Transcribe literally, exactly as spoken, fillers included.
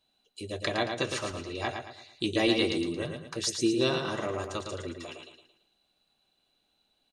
i de caràcter familiar i d'aire lliure que estiga arrelat al territori.